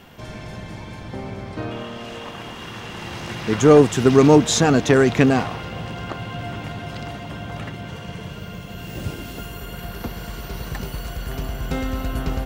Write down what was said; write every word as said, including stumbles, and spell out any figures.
They drove to the remote sanitary canal.